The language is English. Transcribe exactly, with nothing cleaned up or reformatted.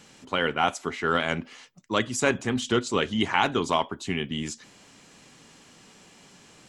player, that's for sure. And like you said, Tim Stützle, he had those opportunities